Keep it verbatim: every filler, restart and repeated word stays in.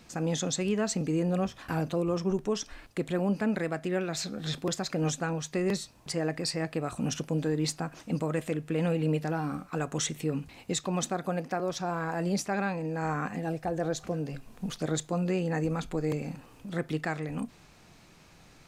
también son seguidas, impidiéndonos a todos los grupos que preguntan rebatir las respuestas que nos dan ustedes, sea la que sea, que bajo nuestro punto de vista empobrece el Pleno y limita la, a la oposición. Es como estar conectados a, al Instagram en la, el alcalde responde. Usted responde y nadie más puede replicarle, ¿no?